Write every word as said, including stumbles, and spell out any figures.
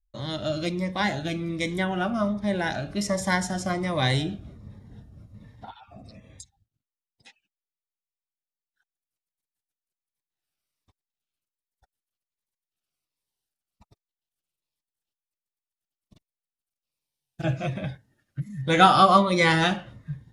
Ở, ở gần nhau, có ai ở gần gần nhau lắm không? Hay là ở cứ xa xa xa xa nhau vậy? Là con ông ông ở nhà hả?